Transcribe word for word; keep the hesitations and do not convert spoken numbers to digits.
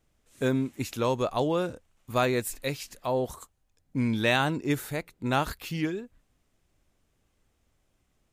Ähm, ich glaube, Aue war jetzt echt auch ein Lerneffekt nach Kiel.